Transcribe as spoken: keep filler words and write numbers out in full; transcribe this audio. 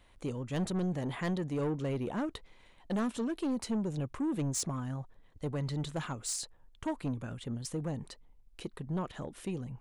The old gentleman then handed the old lady out, and after looking at him with an approving smile, they went into the house, talking about him as they went. Kit could not help feeling